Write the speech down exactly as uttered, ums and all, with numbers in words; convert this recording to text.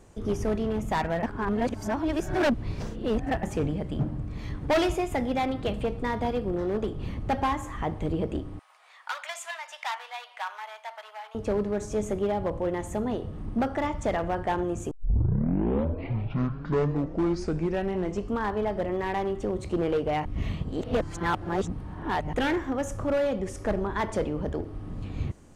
કિશોરીને સારવાર મામલા સહલ વિસ્તૃત ખસેડી હતી. પોલીસે સગીરાની કેફિયતના આધારે ગુનો નોંધી તપાસ હાથ ધરી હતી. અંકલેશ્વર નજીક આવેલા એક ગામમાં રહેતા પરિવારની ચૌદ વર્ષીય સગીરા બપોરના સમયે બકરા ચરાવવા ગામની જેટલા લોકોએ સગીરાને નજીકમાં આવેલા ગરનાળા નીચે ઉચકીને લઈ ગયા. ત્રણ હવસખોરોએ દુષ્કર્મ આચર્યું હતું.